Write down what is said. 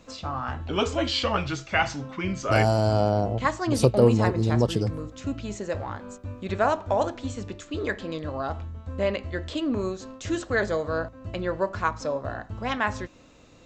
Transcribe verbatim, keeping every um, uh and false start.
Sean. It looks like Sean just castled queenside. Uh, Castling is the only type of chess where you can move two pieces at once. You develop all the pieces between your king and your rook, then your king moves two squares over, and your rook hops over. Grandmaster